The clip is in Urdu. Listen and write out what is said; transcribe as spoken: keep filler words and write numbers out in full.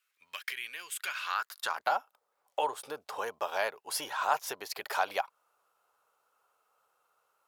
بکری نے اس کا ہاتھ چاٹا اور اس نے دھوئے بغیر اسی ہاتھ سے بسکٹ کھا لیا۔